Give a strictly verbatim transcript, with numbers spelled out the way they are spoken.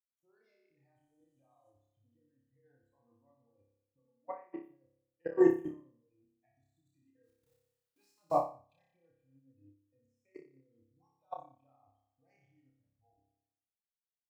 thirty-eight and a half million dollars to begin repairs on the runway from the White Area Runway at the Sioux City Airport. This is about protecting our community and saving nearly one thousand jobs right here in Poland.